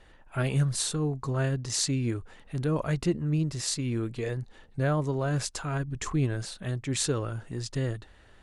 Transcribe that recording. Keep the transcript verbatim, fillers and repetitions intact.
I am so glad to see you, and oh, I didn't mean to see you again, now the last tie between us, Aunt Drusilla, is dead.